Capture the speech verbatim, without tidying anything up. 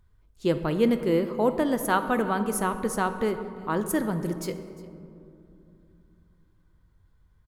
என் பையனுக்கு ஹோட்டல்ல சாப்பாடு வாங்கி சாப்பிட்டு சாப்பிட்டு அல்சர் வந்துருச்சு.